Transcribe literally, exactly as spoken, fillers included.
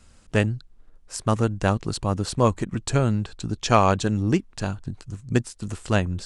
Then, smothered doubtless by the smoke, it returned to the charge and leaped out into the midst of the flames.